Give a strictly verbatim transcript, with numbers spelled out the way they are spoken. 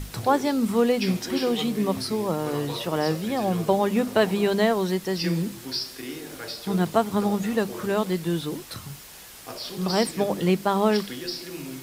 troisième volet d'une trilogie de morceaux euh, sur la vie en banlieue pavillonnaire aux États-Unis. On n'a pas vraiment vu la couleur des deux autres. Bref, bon, les paroles